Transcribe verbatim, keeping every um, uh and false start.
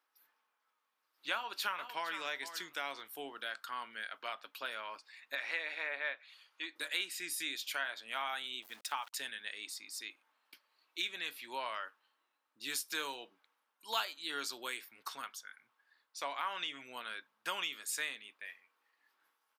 Y'all were trying to party like it's two thousand four with that comment about the playoffs. Hey, hey, hey, hey. The A C C is trash, and y'all ain't even top ten in the A C C. Even if you are, you're still light years away from Clemson. So I don't even want to, don't even say anything.